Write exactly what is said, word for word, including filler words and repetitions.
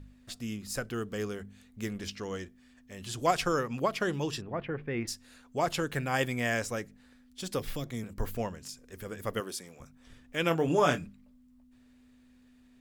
The scepter of Baylor getting destroyed, and just watch her, watch her emotions, watch her face, watch her conniving ass, like just a fucking performance if I've, if I've ever seen one. And number one,